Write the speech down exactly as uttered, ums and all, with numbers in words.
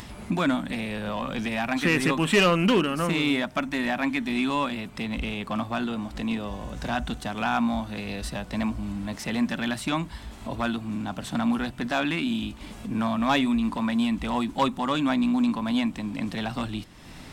Bueno, eh, de arranque se, te digo, se pusieron duro, ¿no? Sí, aparte de arranque te digo, eh, te, eh, con Osvaldo hemos tenido tratos, charlamos, eh, o sea, tenemos una excelente relación. Osvaldo es una persona muy respetable y no, no hay un inconveniente, hoy, hoy por hoy no hay ningún inconveniente en, entre las dos listas.